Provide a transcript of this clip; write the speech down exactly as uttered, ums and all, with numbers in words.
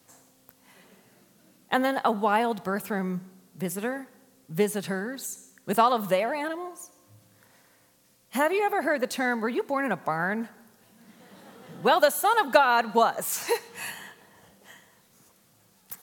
And then a wild birth room visitor, visitors, with all of their animals. Have you ever heard the term, were you born in a barn? Well, the Son of God was.